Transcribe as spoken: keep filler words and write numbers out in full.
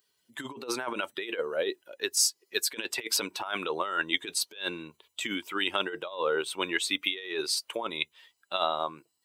Google doesn't have enough data, right? It's it's going to take some time to learn. You could spend two, three hundred dollars when your C P A is twenty. Um,